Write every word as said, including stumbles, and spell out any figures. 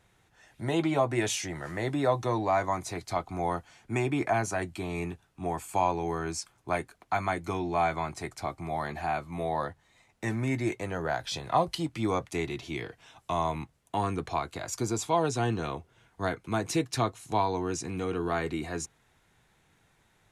Maybe I'll be a streamer. Maybe I'll go live on TikTok more. Maybe as I gain more followers, like I might go live on TikTok more and have more immediate interaction. I'll keep you updated here um, on the podcast. Because as far as I know, right, my TikTok followers and notoriety has